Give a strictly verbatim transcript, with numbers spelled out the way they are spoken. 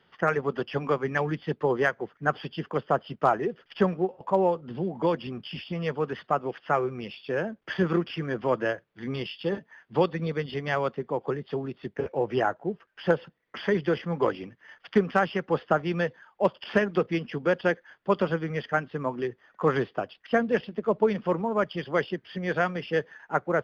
Centrali Wodociągowej na ulicy Połowiaków naprzeciwko stacji paliw. W ciągu około dwóch godzin ciśnienie wody spadło w całym mieście. Przywrócimy wodę w mieście. Wody nie będzie miało tylko okolice ulicy Połowiaków przez sześć do ośmiu godzin. W tym czasie postawimy od trzech do pięciu beczek po to, żeby mieszkańcy mogli korzystać. Chciałem jeszcze tylko poinformować, iż właśnie przymierzamy się akurat